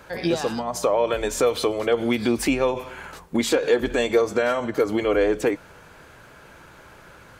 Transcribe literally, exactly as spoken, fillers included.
Yeah. It's a monster all in itself. So whenever we do T-H O, we shut everything else down because we know that it takes